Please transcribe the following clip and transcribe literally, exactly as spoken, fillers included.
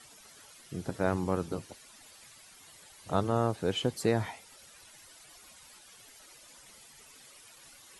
انت فاهم برضه. انا في ارشاد سياحي.